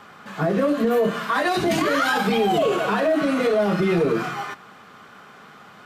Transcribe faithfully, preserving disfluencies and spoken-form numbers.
I don't know. I don't think they love you. I don't think they love you.